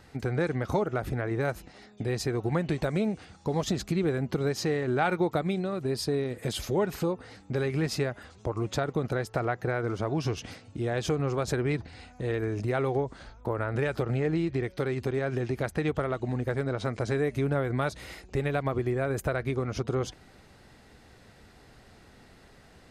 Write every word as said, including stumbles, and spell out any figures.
entender mejor la finalidad de ese documento y también cómo se inscribe dentro de ese largo camino, de ese esfuerzo de la Iglesia por luchar contra esta lacra de los abusos. Y a eso nos va a servir el diálogo con Andrea Tornielli, directora editorial del Dicasterio para la Comunicación de la Santa Sede, que una vez más tiene la amabilidad de estar aquí con nosotros.